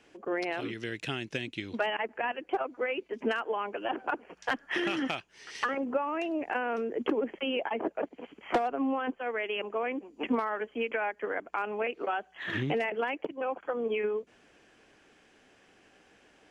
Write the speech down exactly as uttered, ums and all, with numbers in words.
program. Oh, you're very kind. Thank you. But I've got to tell Grace it's not long enough. I'm going um, to see, I saw them once already. I'm going tomorrow to see a doctor on weight loss, mm-hmm. and I'd like to know from you